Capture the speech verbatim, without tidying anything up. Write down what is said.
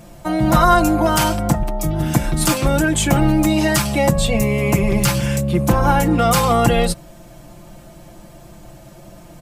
선물을 준비했겠지 기뻐할 너를